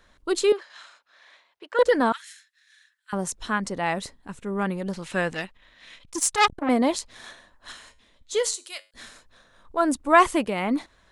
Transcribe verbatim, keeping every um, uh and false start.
Would you be good enough," Alice panted out, after running a little further, "to stop a minute, just to get one's breath again?"